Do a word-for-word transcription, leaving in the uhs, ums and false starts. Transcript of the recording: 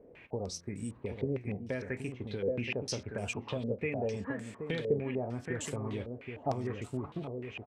akkor így kell kérni. Persze kicsit kisebb szakítások vannak, de én féltem úgy jár, ne féltem, ugye, ahogy esik úgy.